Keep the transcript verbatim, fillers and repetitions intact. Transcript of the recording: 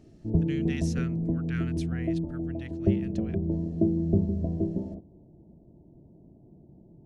The noonday sun poured down its rays perpendicularly into it.